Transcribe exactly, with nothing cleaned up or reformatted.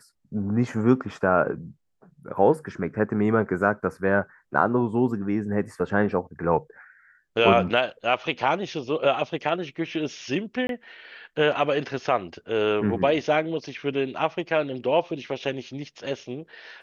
nicht wirklich da rausgeschmeckt. Hätte mir jemand gesagt, das wäre eine andere Soße gewesen, hätte ich es wahrscheinlich auch geglaubt. Ja, Und na, afrikanische, so äh, afrikanische Küche ist simpel, äh, aber interessant. Äh, wobei mhm. ich sagen muss, ich würde in Afrika, in einem Dorf, würde ich wahrscheinlich nichts essen,